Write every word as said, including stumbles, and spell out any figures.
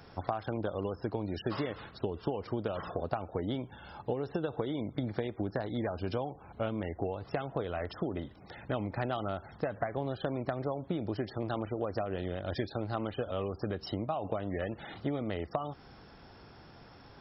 发生的俄罗斯攻击事件所做出的妥当回应。俄罗斯的回应并非不在意料之中，而美国将会来处理。那我们看到呢，在白宫的声明当中，并不是称他们是外交人员，而是称他们是俄罗斯的情报官员，因为美方